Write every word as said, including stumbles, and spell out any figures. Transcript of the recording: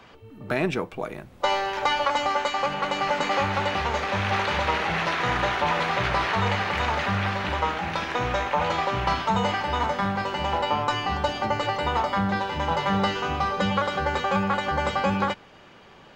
banjo playing.